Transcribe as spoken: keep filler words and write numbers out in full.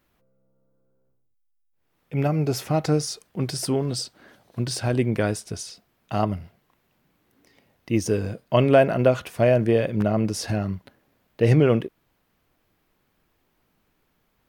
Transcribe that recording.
Im Namen des Vaters und des Sohnes und des Heiligen Geistes. Amen. Diese Online-Andacht feiern wir im Namen des Herrn, der Himmel und